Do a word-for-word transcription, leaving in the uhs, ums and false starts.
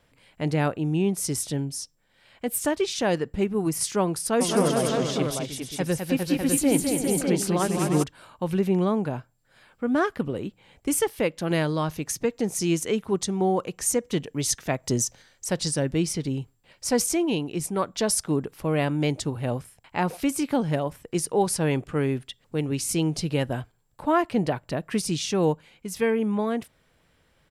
and our immune systems. And studies show that people with strong social relationships have a fifty percent increased likelihood of living longer. Remarkably, this effect on our life expectancy is equal to more accepted risk factors, such as obesity. So singing is not just good for our mental health. Our physical health is also improved when we sing together. Choir conductor Chrissy Shaw is very mindful